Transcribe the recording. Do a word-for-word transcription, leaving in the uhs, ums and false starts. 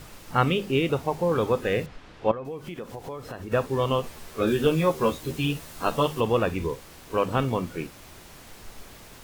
আমি এই দশকৰ লগতে পৰৱৰ্তী দশকৰ চাহিদা পূৰণত প্ৰয়োজনীয় প্ৰস্তুতি হাতত ল'ব লাগিব, প্ৰধানমন্ত্ৰী।